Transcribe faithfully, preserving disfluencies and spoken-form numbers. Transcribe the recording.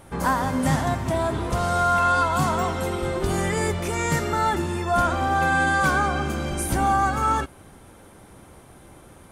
あなたもぬくもりを